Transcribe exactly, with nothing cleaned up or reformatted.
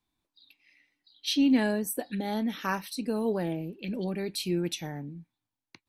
She knows that men have to go away in order to return.